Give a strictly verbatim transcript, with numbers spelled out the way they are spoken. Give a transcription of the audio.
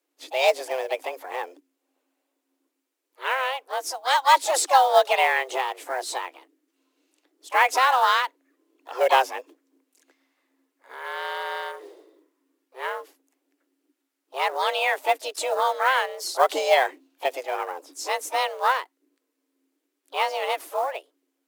The age is going to be the big thing for him. All right, let's, let, let's just go look at Aaron Judge for a second. Strikes out a lot. Who doesn't? Uh, no. He had one year, fifty-two home runs. Rookie year, fifty-two home runs. Since then, what? He hasn't even hit forty.